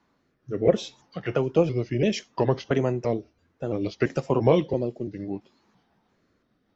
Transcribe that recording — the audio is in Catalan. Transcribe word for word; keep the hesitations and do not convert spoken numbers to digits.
Llavors, aquest autor es defineix com a experimental, tant en l'aspecte formal com el contingut.